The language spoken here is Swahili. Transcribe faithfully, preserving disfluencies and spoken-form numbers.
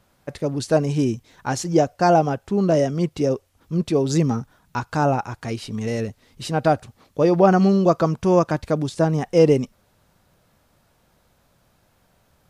katika bustani hii asije akala matunda ya miti ya mti wa uzima akala akaishi milele. ishirini na tatu Kwa hiyo Bwana Mungu akamtoa katika bustani ya Edeni